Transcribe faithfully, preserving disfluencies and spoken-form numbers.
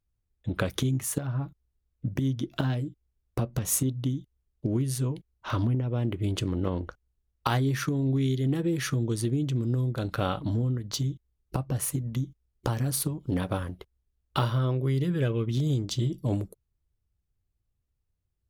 nka King Saha, Big I, Papa Sidi, Weasel hamwe n'abandi bingi munonga. Ayeshongwire n'abeshongozi bingi munonga nka Mono G, Papa Sidi, Paraso n'abandi. Ahangwire ebirabo byingi omu